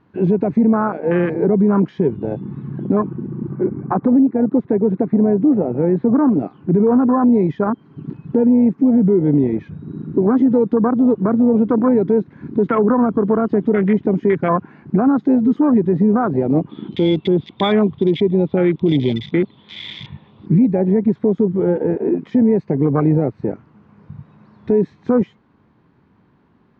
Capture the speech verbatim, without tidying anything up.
że ta firma y, robi nam krzywdę. No, a to wynika tylko z tego, że ta firma jest duża, że jest ogromna. Gdyby ona była mniejsza, pewnie jej wpływy byłyby mniejsze. Właśnie to, to bardzo, bardzo dobrze to powiedział. To jest, to jest ta ogromna korporacja, która gdzieś tam przyjechała. Dla nas to jest dosłownie, to jest inwazja. No. To, to jest pająk, który siedzi na całej kuli ziemskiej. Widać, w jaki sposób, e, e, czym jest ta globalizacja. To jest coś,